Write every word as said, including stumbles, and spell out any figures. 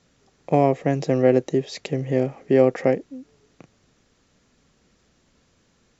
all our friends and relatives came here we all tried